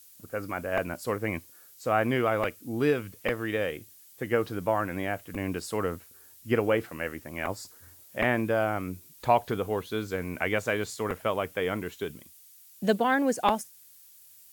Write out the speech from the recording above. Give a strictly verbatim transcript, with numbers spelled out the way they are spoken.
because of my dad and that sort of thing. So I knew I like lived every day to go to the barn in the afternoon to sort of get away from everything else and um, talk to the horses. And I guess I just sort of felt like they understood me. The barn was also